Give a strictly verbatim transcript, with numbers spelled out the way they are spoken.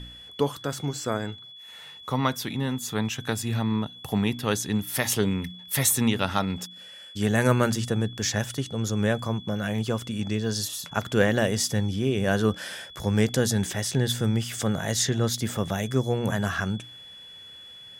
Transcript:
Doch, das muss sein. Kommen wir mal zu Ihnen, Sven Schöcker. Sie haben Prometheus in Fesseln, fest in Ihrer Hand. Je länger man sich damit beschäftigt, umso mehr kommt man eigentlich auf die Idee, dass es aktueller ist denn je. Also Prometheus in Fesseln ist für mich von Aeschylus die Verweigerung einer Hand.